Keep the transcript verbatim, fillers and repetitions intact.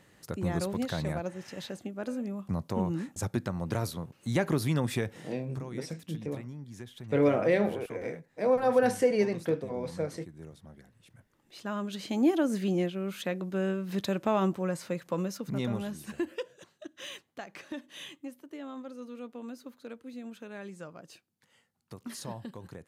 ostatniego ja spotkania. Ja również się bardzo cieszę, jest mi bardzo miło. No to mm. zapytam od razu, jak rozwinął się projekt, czyli treningi ze szczeniakami bueno, w Rzeszowie? Es una buena serie dentro de todo. O sea, sí. Kiedy rozmawialiśmy. Myślałam, że się nie rozwinie, że już jakby wyczerpałam pulę swoich pomysłów. Natomiast tak, niestety ja mam bardzo dużo pomysłów, które później muszę realizować. To co konkretnie?